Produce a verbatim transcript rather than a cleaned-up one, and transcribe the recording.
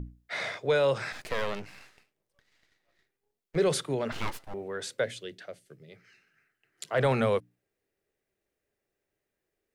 Well, Carolyn, middle school and high school were especially tough for me. I don't know if